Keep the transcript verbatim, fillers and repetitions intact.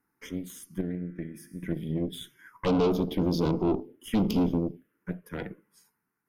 sheets during these interviews are noted to resemble cue-giving at times.